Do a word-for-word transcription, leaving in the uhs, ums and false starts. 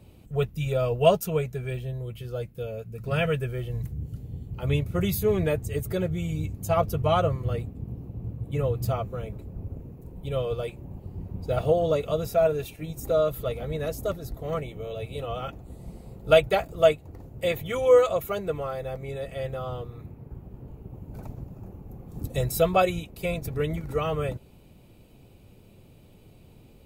with the uh, welterweight division, which is like the the glamour division, I mean, pretty soon that's it's gonna be top to bottom, like, you know, top rank. You know, like so that whole like other side of the street stuff. Like, I mean, that stuff is corny, bro. Like, you know, I, like that. Like, if you were a friend of mine, I mean, and um, and somebody came to bring you drama. And